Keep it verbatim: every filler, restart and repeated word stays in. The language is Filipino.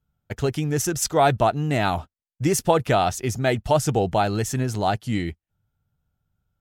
clicking the subscribe button now. This podcast is made possible by listeners like you.